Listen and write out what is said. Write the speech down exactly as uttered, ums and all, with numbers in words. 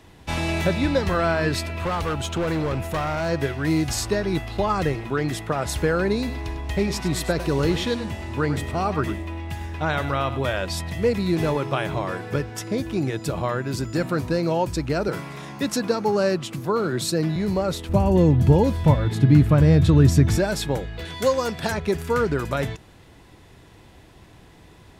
Have you memorized Proverbs twenty-one five? It reads, steady plodding brings prosperity, hasty speculation brings poverty. Hi, I'm Rob West. Maybe you know it by heart, but taking it to heart is a different thing altogether. It's a double-edged verse, and you must follow both parts to be financially successful. We'll unpack it further by